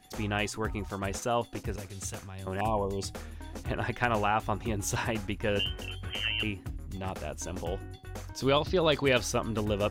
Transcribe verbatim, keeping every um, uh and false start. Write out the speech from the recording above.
It'd be nice working for myself because I can set my own hours, and I kind of laugh on the inside because it's not that simple. So we all feel like we have something to live up